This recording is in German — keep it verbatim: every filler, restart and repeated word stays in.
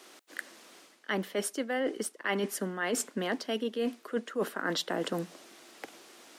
Ein Festival ist eine zumeist mehrtägige Kulturveranstaltung.